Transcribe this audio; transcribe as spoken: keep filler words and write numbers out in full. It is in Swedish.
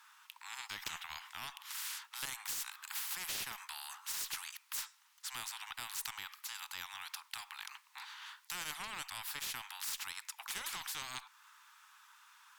Mm, det är klart det var. Ja. Längs Fishamble Street, som är alltså de äldsta medeltida delarna utav Dublin. Där är hörnet av Fishamble Street. Och kul också att